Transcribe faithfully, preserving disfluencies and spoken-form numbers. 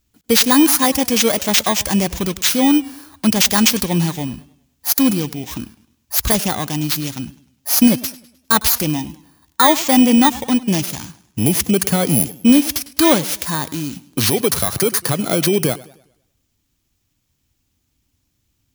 Bislang scheiterte so etwas oft an der Produktion und das Ganze drumherum. Studio buchen, Sprecher organisieren, Schnitt, Abstimmung, Aufwände noch und nöcher. Nicht mit K I. Nicht durch K I. So betrachtet kann also der